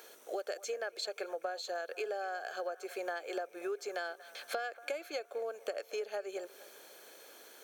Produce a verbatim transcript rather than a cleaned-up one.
وتأتينا بشكل مباشر إلى هواتفنا إلى بيوتنا، فكيف يكون تأثير هذه